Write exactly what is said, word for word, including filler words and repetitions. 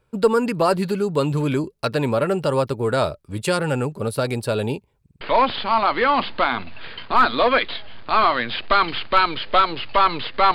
కొంతమంది బాధితులు, బంధువులు అతని మరణం తర్వాత కూడా విచారణను కొనసాగించాలని